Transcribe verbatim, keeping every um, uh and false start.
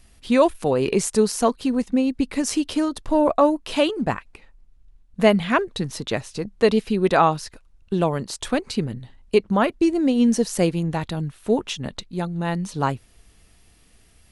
Hyofoy is still sulky with me because he killed poor old Caneback." Then Hampton suggested that if he would ask Lawrence Twentyman, it might be the means of saving that unfortunate young man's life.